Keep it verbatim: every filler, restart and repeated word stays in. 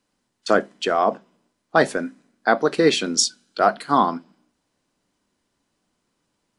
Type job dash applications dot com.